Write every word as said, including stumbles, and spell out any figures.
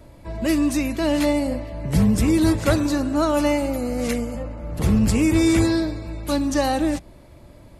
നെഞ്ചിതളെ നെഞ്ചിൽ കൊഞ്ചുന്നോളെ പുഞ്ചിരിയിൽ പഞ്ചാര